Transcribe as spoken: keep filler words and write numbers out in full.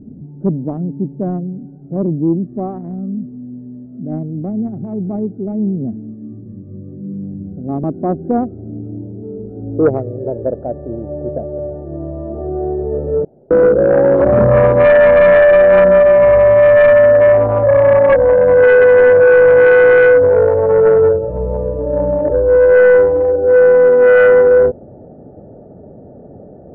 kebangkitan, perjumpaan, dan banyak hal baik lainnya. Selamat Paskah, Tuhan memberkati kita semua.